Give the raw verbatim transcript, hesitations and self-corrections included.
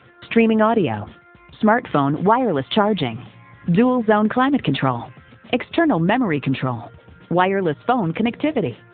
streaming audio, smartphone wireless charging, dual zone climate control, external memory control, wireless phone connectivity,